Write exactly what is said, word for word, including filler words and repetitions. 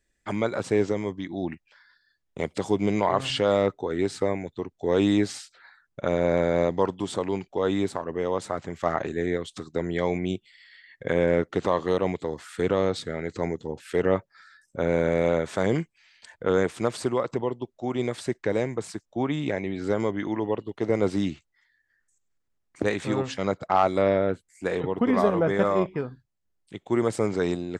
عمال الأساسية زي ما بيقول. يعني بتاخد منه اه. عفشة كويسة، موتور كويس، آه برضو صالون كويس، عربية واسعة تنفع عائلية واستخدام يومي، آه قطع غيارها متوفرة، صيانتها متوفرة، آه فاهم. آه في نفس الوقت برضو الكوري نفس الكلام، بس الكوري يعني زي ما بيقولوا برضو كده نزيه، تلاقي فيه مم. اوبشنات اعلى، تلاقي برضو الكوري زي ماركات العربية. ايه كده؟ الكوري مثلا زي